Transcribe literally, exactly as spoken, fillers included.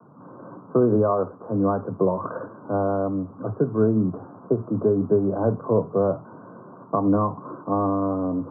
through the R F attenuator block. Um, I should read fifty D B output, but I'm not. Um,